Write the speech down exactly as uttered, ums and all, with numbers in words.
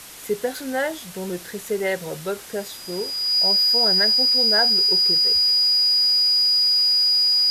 Ces personnages, dont le très célèbre Bob Castro, en font un incontournable au Québec.